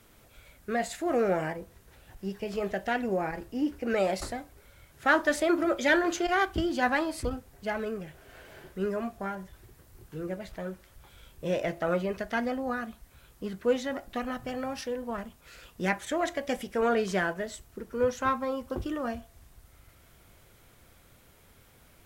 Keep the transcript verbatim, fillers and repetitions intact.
Mas se for um ar e que a gente atalha o ar e que mexa, falta sempre, um, já não chega aqui, já vem assim, já minga. Minga um bocado, minga bastante. É, então a gente atalha o ar e depois torna a perna ao cheiro do ar. E há pessoas que até ficam aleijadas porque não sabem o que aquilo é.